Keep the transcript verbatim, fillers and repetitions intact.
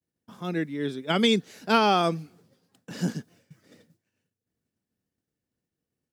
A hundred years ago. I mean, um,